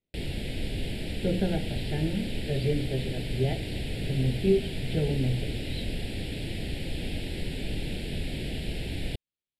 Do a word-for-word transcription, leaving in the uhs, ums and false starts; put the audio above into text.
Tota la façana presenta esgrafiats de motius geomètrics.